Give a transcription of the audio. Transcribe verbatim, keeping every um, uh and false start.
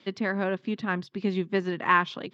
to Terre Haute a few times because you visited Ashley.